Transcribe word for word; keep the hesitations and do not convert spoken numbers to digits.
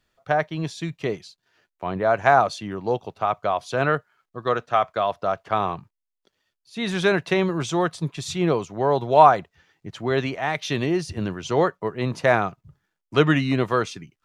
packing a suitcase. Find out how. See your local Topgolf center or go to top golf dot com. Caesars Entertainment Resorts and Casinos worldwide. It's where the action is in the resort or in town. Liberty University.